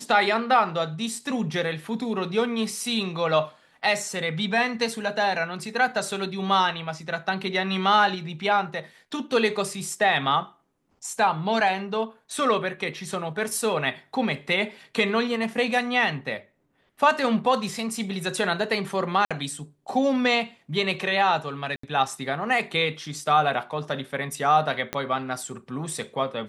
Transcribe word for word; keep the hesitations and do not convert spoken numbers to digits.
stai andando a distruggere il futuro di ogni singolo essere vivente sulla Terra. Non si tratta solo di umani, ma si tratta anche di animali, di piante. Tutto l'ecosistema sta morendo solo perché ci sono persone come te che non gliene frega niente. Fate un po' di sensibilizzazione, andate a informarvi su come viene creato il mare di plastica. Non è che ci sta la raccolta differenziata che poi vanno a surplus e qua